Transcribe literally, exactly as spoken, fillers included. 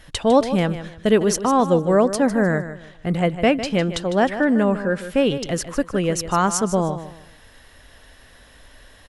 told him that it was all the world to her, and had begged him to let her know her fate as quickly as possible.